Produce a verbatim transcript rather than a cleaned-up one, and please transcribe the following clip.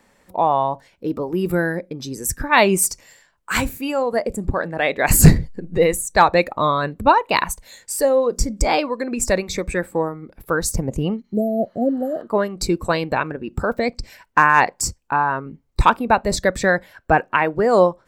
all a believer in Jesus Christ, I feel that it's important that I address this topic on the podcast. So today we're going to be studying scripture from First Timothy. Now, I'm not going to claim that I'm going to be perfect at um, talking about this scripture, but I will